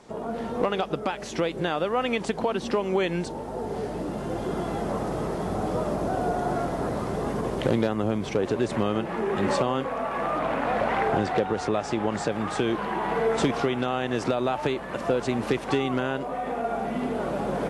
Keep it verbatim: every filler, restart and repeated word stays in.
Running up the back straight now. They're running into quite a strong wind. Going down the home straight at this moment in time. There's Gebre Selassie, one seventy-two. two thirty-nine is Lalafi, a thirteen fifteen man.